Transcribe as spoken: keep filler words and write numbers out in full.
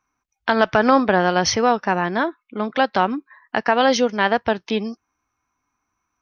En la penombra de la seua cabana, l'oncle Tom acaba la jornada partint